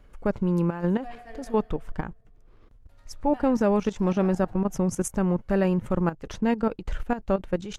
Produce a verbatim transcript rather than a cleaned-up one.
Wkład minimalny to złotówka. Spółkę założyć możemy za pomocą systemu teleinformatycznego i trwa to dwadzieścia